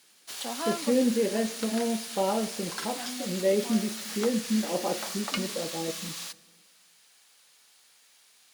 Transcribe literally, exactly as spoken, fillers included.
Befüllen Sie Restaurants, Bars und Pubs, in welchen die Spielenden auch aktiv mitarbeiten.